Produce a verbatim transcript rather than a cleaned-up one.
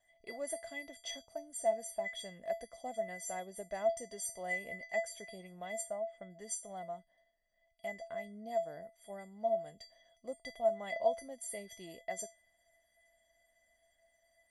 It was a kind of chuckling satisfaction at the cleverness I was about to display in extricating myself from this dilemma, and I never for a moment looked upon my ultimate safety as a